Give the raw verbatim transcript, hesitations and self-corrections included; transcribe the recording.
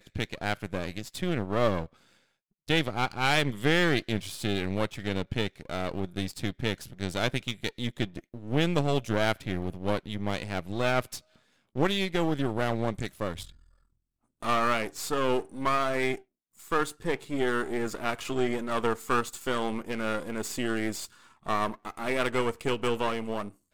pick after that. He gets two in a row. Dave, I, I'm very interested in what you're going to pick uh, with these two picks because I think you could, you could win the whole draft here with what you might have left. What do you go with your round one pick first? All right, so my first pick here is actually another first film in a in a series. Um, I got to go with Kill Bill Volume One.